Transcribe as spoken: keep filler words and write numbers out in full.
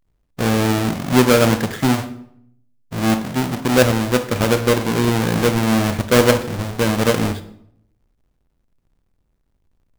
يبقى لما تكفيه دي كلها بالظبط حاجات برضه ايه لازم نحطها بحث في الحسبان برأيي.